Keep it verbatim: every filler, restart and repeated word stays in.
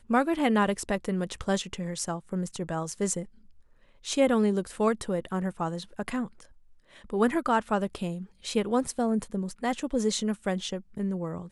Margaret had not expected much pleasure to herself from Mister Bell's visit. She had only looked forward to it on her father's account. But when her godfather came, she at once fell into the most natural position of friendship in the world.